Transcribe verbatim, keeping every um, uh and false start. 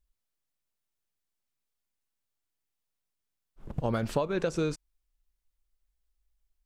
Oh, mein Vorbild, das ist